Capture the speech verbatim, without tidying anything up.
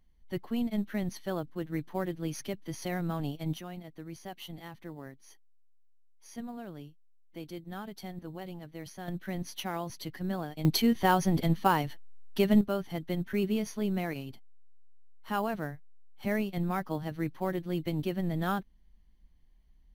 The Queen and Prince Philip would reportedly skip the ceremony and join at the reception afterwards. Similarly, they did not attend the wedding of their son Prince Charles to Camilla in two thousand five, given both had been previously married. However, Harry and Markle have reportedly been given the nod.